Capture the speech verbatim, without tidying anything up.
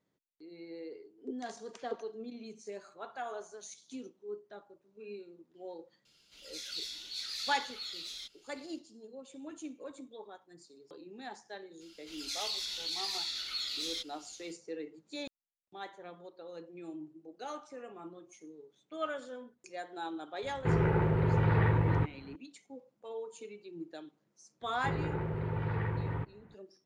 нас вот так вот милиция хватала за шкирку, вот так вот, вы, мол, хватит, уходите. В общем, очень, очень плохо относились. И мы остались жить одни, бабушка, мама, и вот нас шестеро детей. Мать работала днем бухгалтером, а ночью сторожем. Если одна она боялась, меня или Витьку по очереди, мы там спали. И, и утром